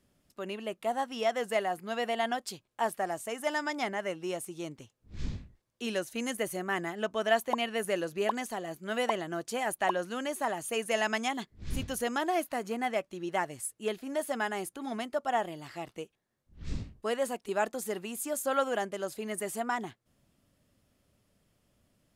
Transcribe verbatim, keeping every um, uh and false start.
Disponible cada día desde las nueve de la noche hasta las seis de la mañana del día siguiente. Y los fines de semana lo podrás tener desde los viernes a las nueve de la noche hasta los lunes a las seis de la mañana. Si tu semana está llena de actividades y el fin de semana es tu momento para relajarte, puedes activar tu servicio solo durante los fines de semana.